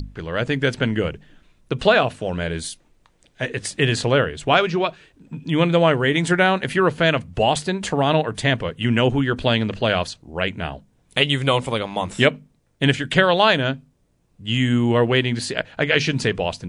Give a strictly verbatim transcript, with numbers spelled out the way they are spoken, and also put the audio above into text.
I think that's been good. The playoff format is it's it is hilarious. Why would you want you want to know why ratings are down? If you're a fan of Boston, Toronto, or Tampa, you know who you're playing in the playoffs right now. And you've known for like a month. Yep. And if you're Carolina, you are waiting to see. I, I shouldn't say Boston.